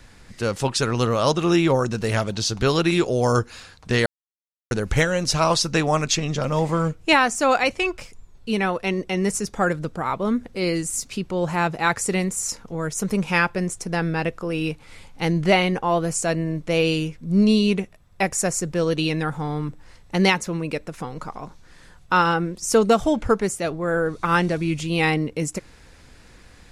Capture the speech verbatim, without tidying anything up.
to folks that are a little elderly, or that they have a disability, or they are their parents' house that they want to change on over? Yeah, so I think, you know, and, and this is part of the problem, is people have accidents or something happens to them medically, and then all of a sudden they need accessibility in their home, and that's when we get the phone call. Um, so the whole purpose that we're on W G N is to